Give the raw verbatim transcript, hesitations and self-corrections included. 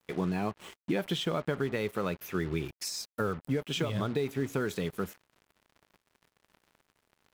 Well, now you have to show up every day for like three weeks, or you have to show yeah. up Monday through Thursday for. Th-